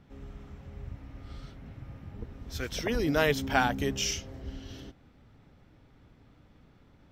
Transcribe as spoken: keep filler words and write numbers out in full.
So it's really nice package.